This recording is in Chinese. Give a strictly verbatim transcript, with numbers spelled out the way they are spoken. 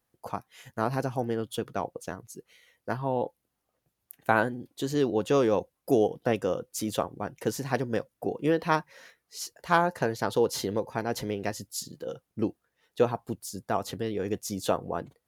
快，然后他在后面都追不到我这样子，然后反正就是我就有过那个急转弯，可是他就没有过，因为他他可能想说我骑那么快，那前面应该是直的路，就他不知道前面有一个急转弯，